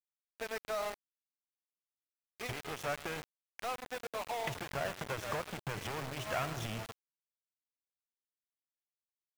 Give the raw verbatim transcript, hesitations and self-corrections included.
Petrus sagte, ich begreife, dass Gott die Person nicht ansieht,